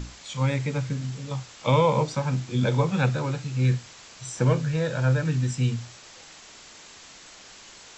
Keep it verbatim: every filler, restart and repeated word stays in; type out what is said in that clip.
شويه كده في ال- اه اه بصراحه الاجواء في الغردقه ولا في غير. بس برضه هي الغردقه مش بسين.